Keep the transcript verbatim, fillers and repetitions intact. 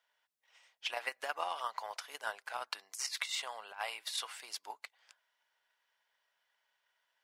Je l'avais d'abord rencontré dans le cadre d'une discussion live sur Facebook.